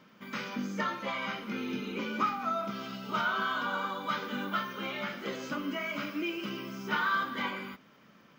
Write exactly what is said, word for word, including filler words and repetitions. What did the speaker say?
Someday me. Whoa, whoa, wonder what we'll do. Someday me. Someday.